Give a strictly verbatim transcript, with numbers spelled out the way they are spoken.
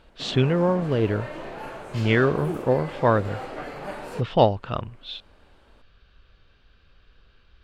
Sooner or later, nearer or farther, the fall comes.